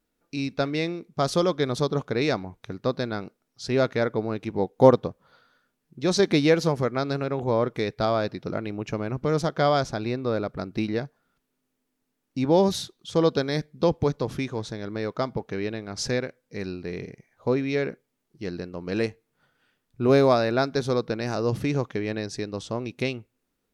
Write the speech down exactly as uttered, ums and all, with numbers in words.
Y también pasó lo que nosotros creíamos, que el Tottenham se iba a quedar como un equipo corto. Yo sé que Gerson Fernández no era un jugador que estaba de titular, ni mucho menos, pero se acaba saliendo de la plantilla. Y vos solo tenés dos puestos fijos en el medio campo, que vienen a ser el de Højbjerg y el de Ndombele. Luego adelante solo tenés a dos fijos, que vienen siendo Son y Kane.